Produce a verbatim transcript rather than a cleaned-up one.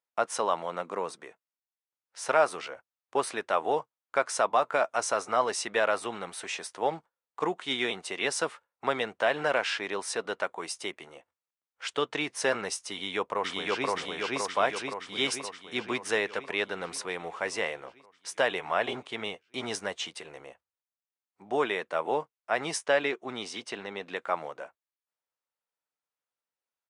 от Соломона Гросби. Сразу же, после того, как собака осознала себя разумным существом, круг ее интересов моментально расширился до такой степени, что три ценности ее прошлой ее жизни, прошлой ее жизнь, спать, прошлой есть прошлой и быть за это преданным своему хозяину, стали маленькими и незначительными. Более того, они стали унизительными для комода.